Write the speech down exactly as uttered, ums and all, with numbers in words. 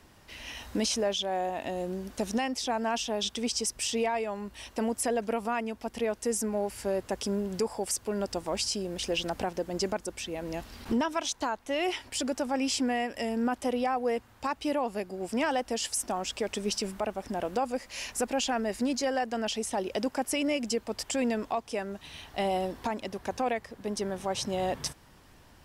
Myślę, że te wnętrza nasze rzeczywiście sprzyjają temu celebrowaniu patriotyzmu w takim duchu wspólnotowości i myślę, że naprawdę będzie bardzo przyjemnie. Na warsztaty przygotowaliśmy materiały papierowe głównie, ale też wstążki, oczywiście w barwach narodowych. Zapraszamy w niedzielę do naszej sali edukacyjnej, gdzie pod czujnym okiem pań edukatorek będziemy właśnie